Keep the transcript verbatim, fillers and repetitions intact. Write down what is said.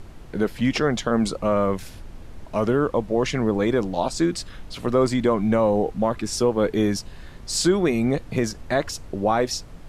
the future in terms of other abortion-related lawsuits. So for those of you who don't know, Marcus Silva is suing his ex-wife's